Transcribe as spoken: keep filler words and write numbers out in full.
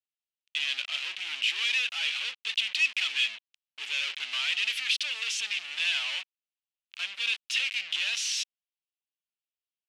And I hope you enjoyed it. I hope that you did come in with that open mind. And if you're still listening now, I'm going to take a guess